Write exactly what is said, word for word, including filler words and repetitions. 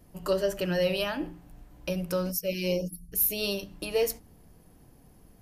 cosas que no debían. Entonces, sí, y después